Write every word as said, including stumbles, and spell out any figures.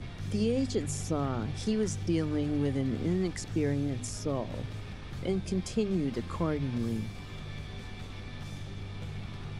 The agent saw he was dealing with an inexperienced soul and continued accordingly.